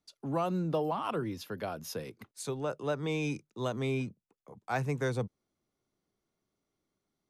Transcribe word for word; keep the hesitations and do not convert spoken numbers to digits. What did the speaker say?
run the lotteries, for God's sake. So let let me let me I think there's a